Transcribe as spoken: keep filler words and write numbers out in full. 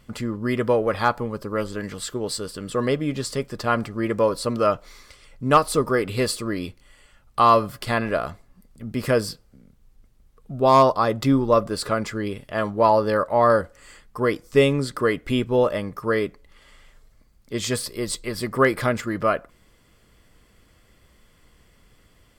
to read about what happened with the residential school systems, or maybe you just take the time to read about some of the not so great history of Canada, because while I do love this country, and while there are great things, great people, and great, it's just, it's, it's a great country, but